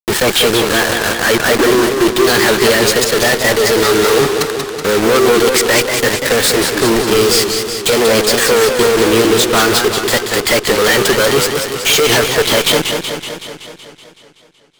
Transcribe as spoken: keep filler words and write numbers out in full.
Actually, uh, I, I believe we do not have the answers to that. That is an unknown. Uh, one would expect that a person who is generates a full-blown immune response with detect detectable antibodies should have protection.